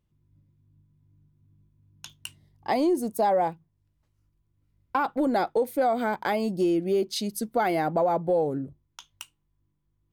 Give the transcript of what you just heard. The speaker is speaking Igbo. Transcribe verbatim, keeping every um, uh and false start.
Anyị zụtara akpụ na ofe ọha anyị ga-eri echi tupu anyị agbawa bọọlụ.